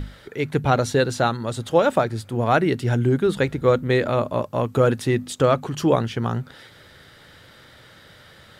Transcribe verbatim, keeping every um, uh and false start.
ægtepar, der ser det sammen. Og så tror jeg faktisk, du har ret i, at de har lykkedes rigtig godt med at, at, at gøre det til et større kulturarrangement.